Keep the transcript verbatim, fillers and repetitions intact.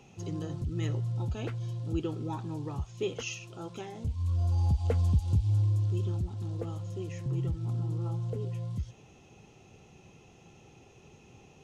in the middle, okay? And we don't want no raw fish, okay? We don't want no raw fish. We don't want no raw fish.